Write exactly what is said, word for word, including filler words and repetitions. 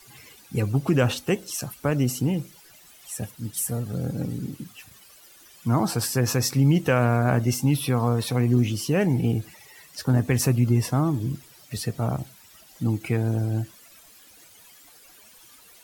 Il y a beaucoup d'architectes qui savent pas dessiner, qui savent, qui savent. Euh, non, ça, ça, ça se limite à, à dessiner sur sur les logiciels, mais est-ce qu'on appelle ça du dessin? Je sais pas. Donc, euh,